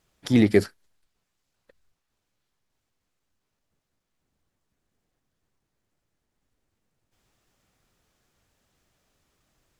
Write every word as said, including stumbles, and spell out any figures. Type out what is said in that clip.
احكيلي كده.